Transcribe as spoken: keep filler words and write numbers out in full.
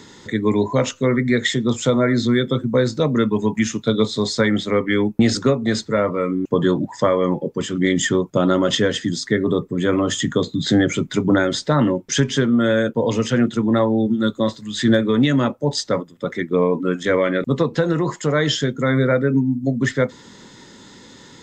takiego ruchu, aczkolwiek jak się go przeanalizuje, to chyba jest dobre, bo w obliczu tego, co Sejm zrobił niezgodnie z prawem, podjął uchwałę o pociągnięciu pana Macieja Świrskiego do odpowiedzialności konstytucyjnej przed Trybunałem Stanu, przy czym po orzeczeniu Trybunału Konstytucyjnego nie ma podstaw do takiego działania. No to ten ruch wczorajszy Krajowej Rady mógłby świadczyć